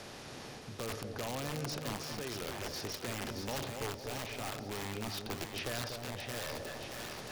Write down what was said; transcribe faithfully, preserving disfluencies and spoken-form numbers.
Both Goins and Sailor had sustained multiple gunshot wounds to the chest and head.